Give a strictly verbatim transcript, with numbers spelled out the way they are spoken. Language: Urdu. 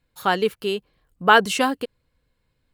خالف کے بادشاہ کے